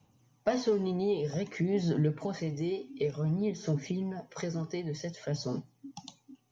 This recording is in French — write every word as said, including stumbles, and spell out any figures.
Pasolini récuse le procédé et renie son film présenté de cette façon.